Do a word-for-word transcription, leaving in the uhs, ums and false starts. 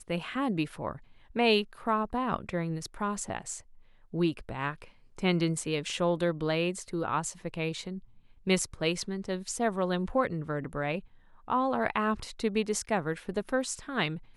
they had before may crop out during this process. Weak back, tendency of shoulder blades to ossification, misplacement of several important vertebrae, all are apt to be discovered for the first time